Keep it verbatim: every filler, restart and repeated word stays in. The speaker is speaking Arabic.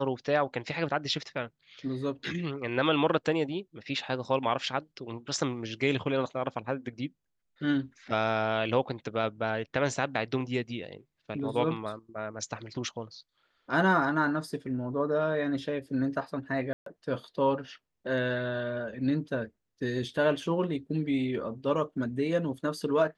وبتاع، وكان في حاجه بتعدي شيفت فعلا. بالظبط. انما المره التانيه دي مفيش حاجه خالص، ما اعرفش حد، اصلا مش جاي لي خلق انا اتعرف على حد جديد. امم. فاللي هو كنت الثمان ساعات بعدهم دقيقه دقيقه يعني، فالموضوع بالظبط. ما, ما, ما استحملتوش خالص. انا انا عن نفسي في الموضوع ده يعني شايف ان انت احسن حاجه تختار آه ان انت تشتغل شغل يكون بيقدرك ماديا، وفي نفس الوقت